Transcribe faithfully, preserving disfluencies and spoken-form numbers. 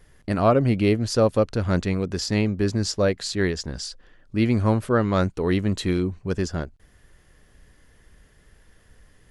In autumn, he gave himself up to hunting with the same business-like seriousness, leaving home for a month or even two with his hunt.